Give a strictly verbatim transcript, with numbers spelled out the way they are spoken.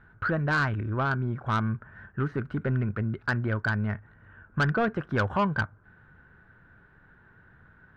เพื่อนได้หรือว่ามีความรู้สึกที่เป็นหนึ่งเป็นอันเดียวกันเนี่ยมันก็จะเกี่ยวข้องกับ